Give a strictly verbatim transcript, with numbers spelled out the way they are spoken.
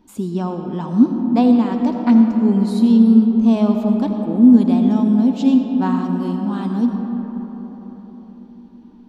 Xì dầu lỏng, đây là cách ăn thường xuyên theo phong cách của người Đài Loan nói riêng và người Hoa nói